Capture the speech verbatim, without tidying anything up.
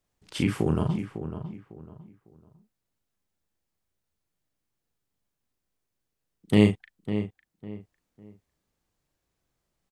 Chifuno. Chifuno. Eh, eh, eh, eh.